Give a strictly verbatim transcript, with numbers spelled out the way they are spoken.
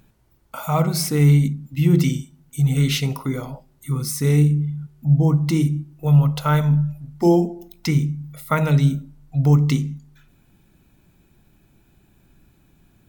How to say beauty in Haitian Creole? You will say beauté. One more time, beauté. Finally, beauté.